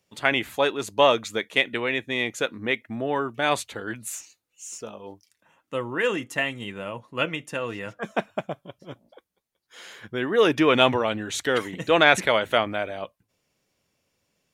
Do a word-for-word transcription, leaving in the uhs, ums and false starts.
tiny flightless bugs that can't do anything except make more mouse turds. So they're really tangy, though. Let me tell you. They really do a number on your scurvy. Don't ask how I found that out.